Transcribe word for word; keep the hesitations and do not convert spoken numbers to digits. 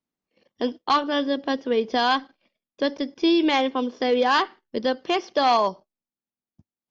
An owner-operator threatened two men from Syria with a pistol.